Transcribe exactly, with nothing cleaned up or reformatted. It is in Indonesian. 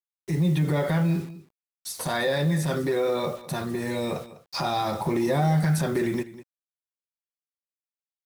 ini juga kan saya ini sambil sambil uh, kuliah kan sambil ini